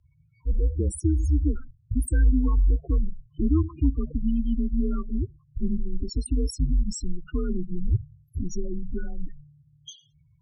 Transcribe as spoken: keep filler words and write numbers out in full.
yasinzibwa bisaalibwa okukola era okutuuka ku biyiriro byabwe buli muntu asasula ssente emitwalo ebiri eza Uganda.